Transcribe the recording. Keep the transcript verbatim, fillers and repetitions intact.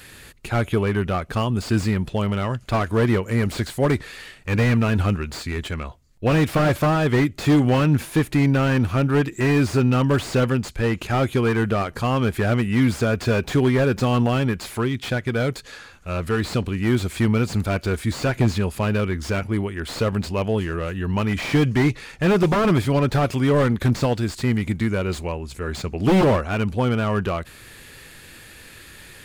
calculator dot com. This is the Employment Hour. Talk Radio, A M six forty and A M nine hundred C H M L. one eight five five, eight two one, five nine zero zero is the number, severance pay calculator dot com. If you haven't used that uh, tool yet, it's online. It's free. Check it out. Uh, very simple to use. A few minutes, in fact, a few seconds, you'll find out exactly what your severance level, your uh, your money should be. And at the bottom, if you want to talk to Lior and consult his team, you can do that as well. It's very simple. Lior at employment hour dot com.